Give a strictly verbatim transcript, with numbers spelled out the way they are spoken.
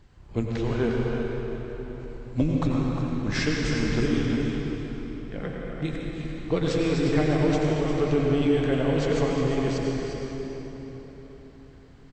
والجواب ممكن والشمس مدريد. Ja, Gotteswege sind keine ausgeordneten Wege, keine ausgefahrenen Wege.